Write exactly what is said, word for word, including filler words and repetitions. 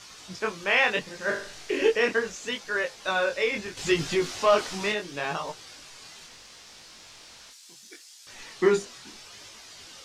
demanding her in her secret uh, agency to fuck men now. Who's